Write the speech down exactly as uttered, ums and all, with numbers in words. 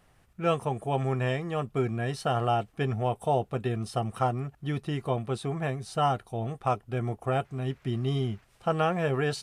เรื่องของความหุนแหงย้อนปืนในสหรัฐเป็นหัวข้อประเด็นสำคัญอยู่ที่กองประชุมแห่งชาติของพรรคเดโมแครตในปีนี้ท่านนางแฮริส